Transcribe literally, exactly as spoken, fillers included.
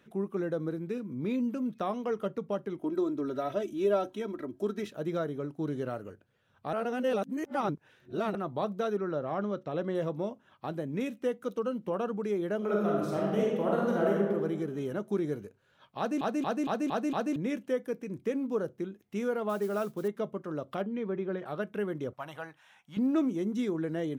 குழுக்களிடமிருந்து மீண்டும் தாங்கள் கட்டுப்பாட்டில் கொண்டு வந்துள்ளதாக ஈராக்கிய மற்றும் குர்திஷ் அதிகாரிகள் கூறுகிறார்கள். பாக்தாதில் உள்ள ராணுவ தலைமையகமோ அந்த நீர்த்தேக்கத்துடன் தொடர்புடைய இடங்களுக்கான சண்டை தொடர்ந்து நடைபெற்று வருகிறது என கூறுகிறது. அதில் அதில் அதில் அதில் அதில் அதில் நீர்த்தேக்கத்தின் தென்புறத்தில் தீவிரவாதிகளால் புதைக்கப்பட்டுள்ள கண்ணி வெடிகளை அகற்ற வேண்டிய பணிகள் இன்னும் எஞ்சியுள்ளன